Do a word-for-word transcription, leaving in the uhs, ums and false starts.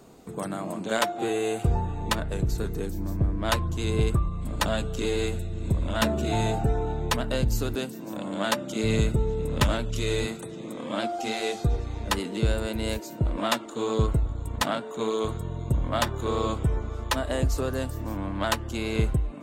Kwana wangapi, ma exotic mama maki, maki, maki, ma exotic maki, maki, maki. Did you have any ex mako, mako, mako, ma exotic mama maki.